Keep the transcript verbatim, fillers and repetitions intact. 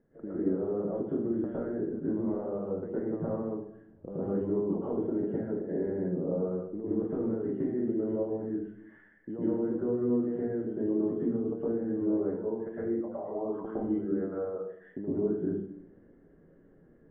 Uh, I'm super excited. This is my uh, second time, uh, you know, hosting the camp, and uh, you know, something as a kid, you know, you always, you always go to those camps and you know see those players, you know, like go take all the ones before you, and uh, you know, it's just